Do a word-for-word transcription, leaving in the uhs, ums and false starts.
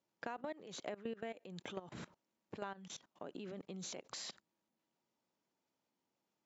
Carbon is everywhere in cloth, plants, or even insects.